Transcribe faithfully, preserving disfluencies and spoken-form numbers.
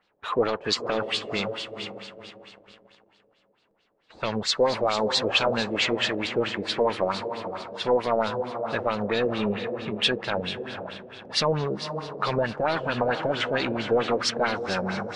Skoro czystości są słowa usłyszane w dzisiejszej liturgii, słowa, słowa Ewangelii i czytań. Są komentarzem, ale także i drogowskazem.